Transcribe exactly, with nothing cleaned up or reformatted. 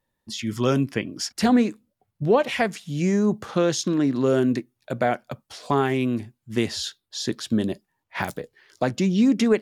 You've learned things. Tell me, what have you personally learned about applying this six-minute habit? Like, do you do it